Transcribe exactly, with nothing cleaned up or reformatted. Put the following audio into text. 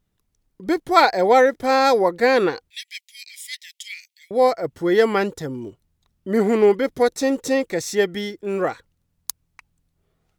Bepɔ a ɛware paa wɔ Ghana ne bepɔ Afadjato a ɛwɔ apueeɛ mantam mu. Mihuu bepɔ tenten kɛseɛ bi nwura.